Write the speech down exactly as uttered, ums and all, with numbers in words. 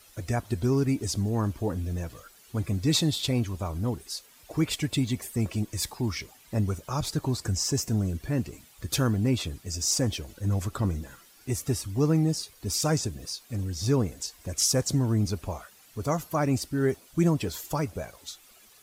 Adaptability is more important than ever. When conditions change without notice, quick strategic thinking is crucial. And with obstacles consistently impending, determination is essential in overcoming them. It's this willingness, decisiveness, and resilience that sets Marines apart. With our fighting spirit, we don't just fight battles.